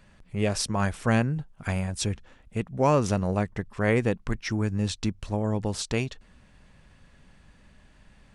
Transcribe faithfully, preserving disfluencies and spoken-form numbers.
"Yes, my friend," I answered, "it was an electric ray that put you in this deplorable state."